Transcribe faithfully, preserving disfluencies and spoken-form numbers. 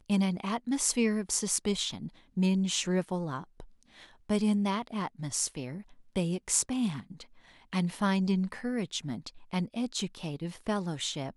In an atmosphere of suspicion, men shrivel up, but in that atmosphere they expand and find encouragement and educative fellowship.